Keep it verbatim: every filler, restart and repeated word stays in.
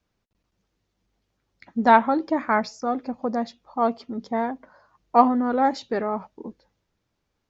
در حالی که هر سال که خودش پاک می‌کرد، آه و ناله‌اش به راه بود.